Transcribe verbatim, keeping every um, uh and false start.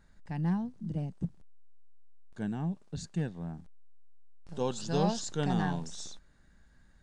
Canal dret. Canal esquerre. Tots dos canals.